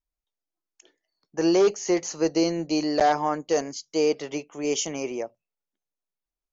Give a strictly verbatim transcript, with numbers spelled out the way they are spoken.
The lake sits within the Lahontan State Recreation Area.